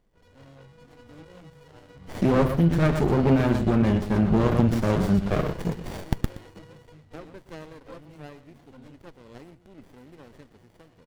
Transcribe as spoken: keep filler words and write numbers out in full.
He often tried to organize women to involve themselves in politics. Rockefeller organized it con un capo in pulso nel millenovecentosessantotto.